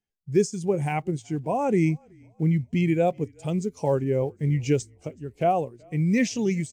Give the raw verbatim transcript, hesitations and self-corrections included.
This is what happens to your body when you beat it up with tons of cardio and you just cut your calories. Initially, you